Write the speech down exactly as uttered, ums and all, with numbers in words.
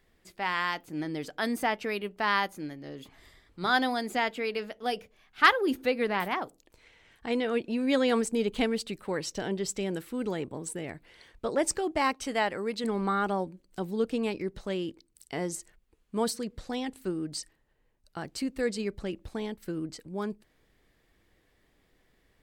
fats, and then there's unsaturated fats, and then there's monounsaturated. Like, how do we figure that out? I know you really almost need a chemistry course to understand the food labels there. But let's go back to that original model of looking at your plate as mostly plant foods, uh, two-thirds of your plate plant foods, one